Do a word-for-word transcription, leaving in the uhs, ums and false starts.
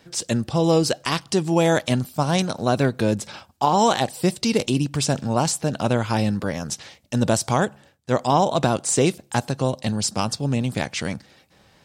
and polos, activewear, and fine leather goods, all at fifty to eighty percent less than other high-end brands. And the best part? They're all about safe, ethical, and responsible manufacturing.